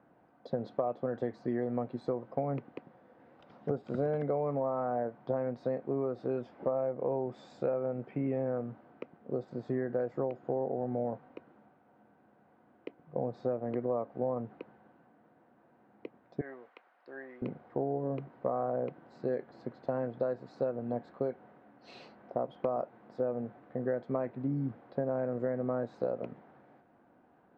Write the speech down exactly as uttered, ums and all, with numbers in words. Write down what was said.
ten spots, winner takes the year, the Monkey Silver Coin. List is in, going live. Time in Saint Louis is five oh seven p m List is here, dice roll four or more. Going seven, good luck. One, two, three, four, five, six. Six times, dice of seven. Next click. Top spot, seven. Congrats, Mike D. ten items, randomized seven.